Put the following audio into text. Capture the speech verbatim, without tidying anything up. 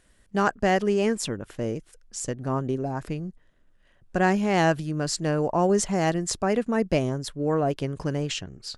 "Not badly answered, i'faith," said Gondy, laughing. "But I have, you must know, always had, in spite of my bands, warlike inclinations.